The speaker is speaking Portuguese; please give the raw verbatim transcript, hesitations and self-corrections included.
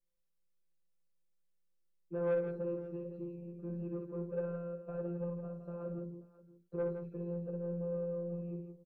Não sei dizer que, inclusive, eu fui para Paris no ano passado, trouxe experiência na minha mão e